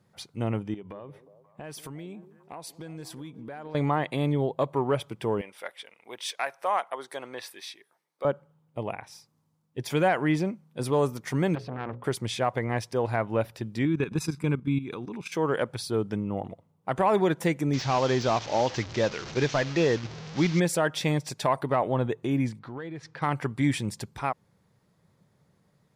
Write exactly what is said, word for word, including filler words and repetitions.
none of the above. As for me, I'll spend this week battling my annual upper respiratory infection, which I thought I was going to miss this year. But, alas. It's for that reason, as well as the tremendous amount of Christmas shopping I still have left to do, that this is going to be a little shorter episode than normal. I probably would have taken these holidays off altogether, but if I did, we'd miss our chance to talk about one of the eighties greatest contributions to pop